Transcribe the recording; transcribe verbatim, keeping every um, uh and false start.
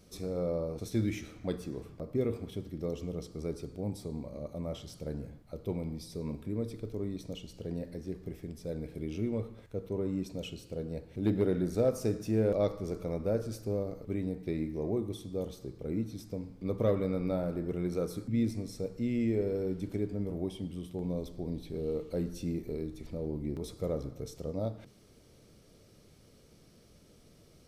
со следующих мотивов. Во-первых, мы все-таки должны рассказать японцам о нашей стране, о том инвестиционном климате, который есть в нашей стране, о тех преференциальных режимах, которые есть в нашей стране, либерализация, те акты законодательства, принятые и главой государства, и правительством, направлены на либерализацию бизнеса, и декрет номер восемь, безусловно, надо вспомнить ай ти-технологии, высокоразвитая страна.